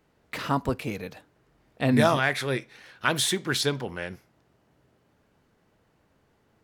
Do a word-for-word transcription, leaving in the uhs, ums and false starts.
complicated. And no, actually, I'm super simple, man.